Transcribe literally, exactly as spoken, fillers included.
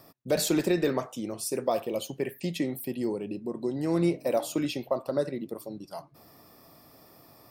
Verso le tre del mattino osservai che la superficie inferiore dei borgognoni era a soli cinquanta metri di profondità.